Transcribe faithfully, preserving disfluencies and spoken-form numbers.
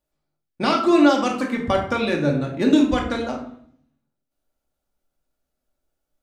నాకు నా భర్తకి పట్టలేదన్నా. ఎందుకు పట్టల్లా?